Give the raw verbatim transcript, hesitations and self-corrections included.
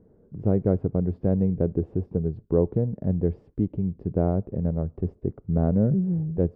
zeitgeist of understanding that the system is broken, and they're speaking to that in an artistic manner mm-hmm. that's